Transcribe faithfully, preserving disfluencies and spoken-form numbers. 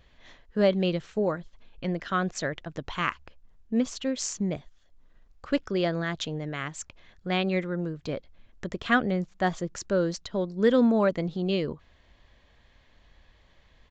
who had made a fourth in the concert of the pack, Mister Smith. Quickly unlatching the mask, Lanyard removed it, but the countenance thus exposed told little more than he knew.